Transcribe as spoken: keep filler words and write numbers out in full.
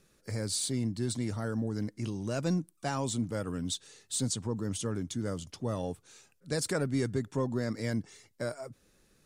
has seen Disney hire more than eleven thousand veterans since the program started in two thousand twelve. That's got to be a big program. And uh,